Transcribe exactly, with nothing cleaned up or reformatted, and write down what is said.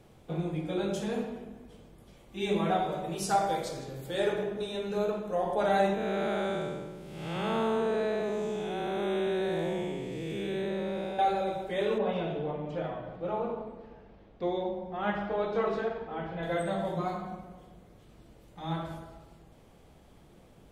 નું વિકલન છે એ વાળા પદની સાપેક્ષે છે. ફેરબુક ની અંદર પ્રોપર આ પહેલું અહીંયા જોવાનું છે આપણે, બરોબર? તો આઠ તો અચળ છે, આઠ ને કાઢી નાખો બહાર. આઠ